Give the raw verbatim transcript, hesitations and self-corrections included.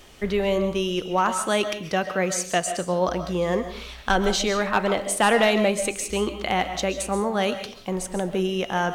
We're doing the Weiss Lake Duck Race Festival again. Um, this year we're having it Saturday, May sixteenth at Jake's on the Lake, and it's going to be a